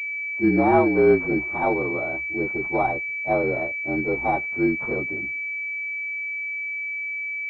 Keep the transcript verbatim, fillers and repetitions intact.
He now lives in Tallulah with his wife, Elia, and they have three children.